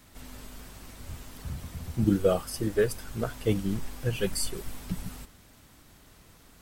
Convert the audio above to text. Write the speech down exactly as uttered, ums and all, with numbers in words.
Boulevard Sylvestre Marcaggi, Ajaccio